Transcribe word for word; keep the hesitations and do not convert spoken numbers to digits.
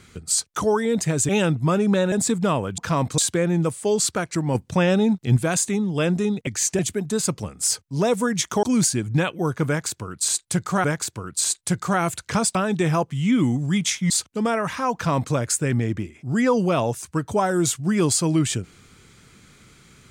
Corient has and money management knowledge complex spanning the full spectrum of planning, investing, lending, extension disciplines. Leverage Corient's exclusive network of experts to craft experts to craft custom to help you reach use, no matter how complex they may be. Real wealth requires real solutions.